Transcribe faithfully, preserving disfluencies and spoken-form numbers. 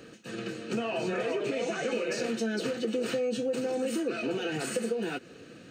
No, man, you can't do it. Sometimes we have to do things you wouldn't normally do, no matter how difficult, how